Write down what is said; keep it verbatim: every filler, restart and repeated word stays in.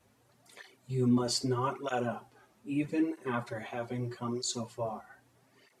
You must not let up, even after having come so far.